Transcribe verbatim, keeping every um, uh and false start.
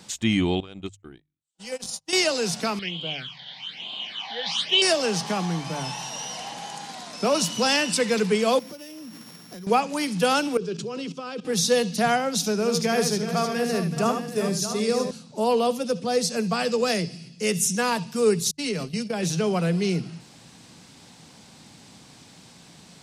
Steel Industries. Your steel is coming back. Your steel is coming back. Those plants are going to be opening, and what we've done with the twenty-five percent tariffs for those, those guys, guys that come in and dump their steel all over the place, and by the way, it's not good steel. You guys know what I mean.